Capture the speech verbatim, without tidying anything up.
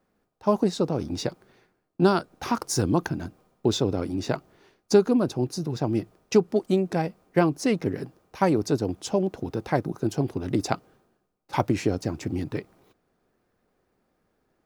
他会受到影响。那他怎么可能不受到影响？这根本从制度上面就不应该让这个人他有这种冲突的态度跟冲突的立场，他必须要这样去面对。